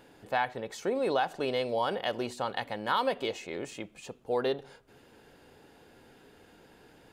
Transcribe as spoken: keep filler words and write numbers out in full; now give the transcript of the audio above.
In fact, an extremely left-leaning one, at least on economic issues. She supported